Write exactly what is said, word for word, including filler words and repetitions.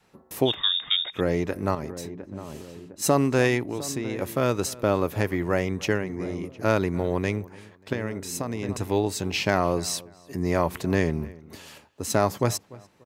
fourth grade at night. Sunday will see a further spell of heavy rain during the early morning, clearing to sunny intervals and showers in the afternoon. The southwest